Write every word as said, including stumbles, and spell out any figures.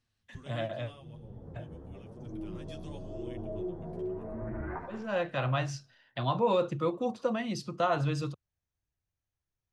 É, pois é, cara, mas é uma boa. Tipo, eu curto também escutar. Às vezes eu